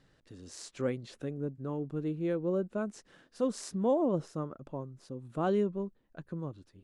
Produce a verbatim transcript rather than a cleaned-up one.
'Tis a strange thing that nobody here will advance so small a sum upon so valuable a commodity.